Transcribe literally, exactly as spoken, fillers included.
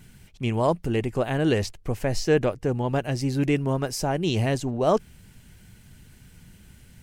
Meanwhile, political analyst Professor Doctor Muhammad Azizuddin Muhammad Sani has welcomed